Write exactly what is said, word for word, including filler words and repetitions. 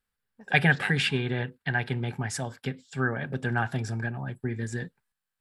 I can appreciate it and I can make myself get through it, but they're not things I'm going to like revisit